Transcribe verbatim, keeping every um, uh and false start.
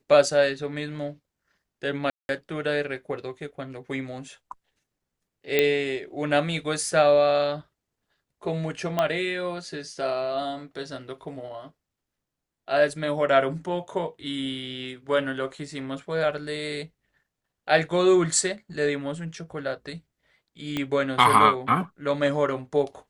pasa eso mismo del mar de altura y recuerdo que cuando fuimos, eh, un amigo estaba con mucho mareo, se estaba empezando como a, a desmejorar un poco y bueno, lo que hicimos fue darle algo dulce, le dimos un chocolate y bueno, eso Ajá. lo, lo mejoró un poco.